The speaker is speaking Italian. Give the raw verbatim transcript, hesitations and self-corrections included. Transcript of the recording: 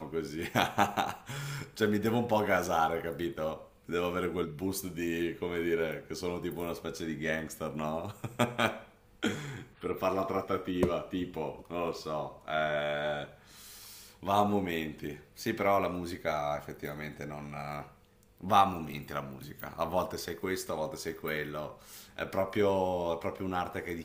così. Cioè mi devo un po' gasare, capito? Devo avere quel boost di, come dire, che sono tipo una specie di gangster, no? Per fare la trattativa, tipo, non lo so. eh, Va a momenti. Sì, però la musica effettivamente non... Va a momenti la musica. A volte sei questo, a volte sei quello. È proprio, è proprio un'arte che è